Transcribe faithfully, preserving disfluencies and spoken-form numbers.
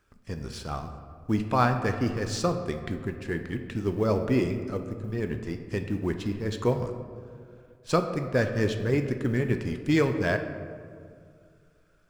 In the South, we find that he has something to contribute to the well-being of the community into which he has gone, something that has made the community feel that